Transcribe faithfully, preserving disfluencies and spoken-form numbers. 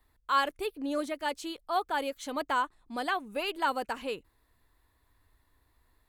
आर्थिक नियोजकाची अकार्यक्षमता मला वेड लावत आहे.